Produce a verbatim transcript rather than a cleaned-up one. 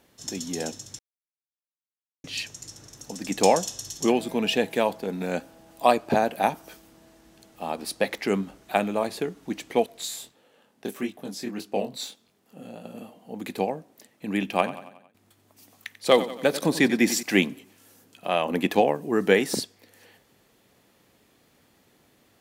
the uh, of the guitar. We're also going to check out an uh, iPad app, uh, the Spectrum Analyzer, which plots the frequency response uh, of a guitar in real time. So let's consider this string uh, on a guitar or a bass.